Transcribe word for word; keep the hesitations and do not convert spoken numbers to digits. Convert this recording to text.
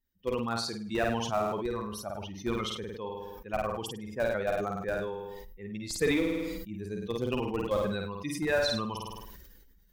autónomas enviamos al Gobierno nuestra posición respecto de la propuesta inicial que había planteado el Ministerio y desde entonces no hemos vuelto a tener noticias, no hemos